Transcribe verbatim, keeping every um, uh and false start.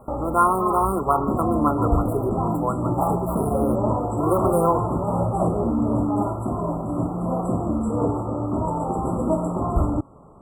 ไม่ได้ไม่ได้วันมันต้องเป็นวันแบบวันสิริมงคลวันที่พิเศษมีเรื่องมาเร็ว